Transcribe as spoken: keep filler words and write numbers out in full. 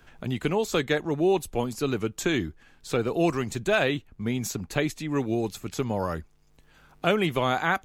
And you can also get rewards points delivered too, so that ordering today means some tasty rewards for tomorrow. Only via app